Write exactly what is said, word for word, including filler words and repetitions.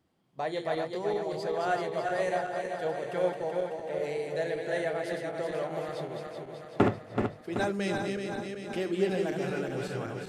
Vaya para YouTube, se vaya papera, choco, choco, eh, dale play a ver si lo vamos a subir. Finalmente, ¿qué viene en la carrera de José Báez?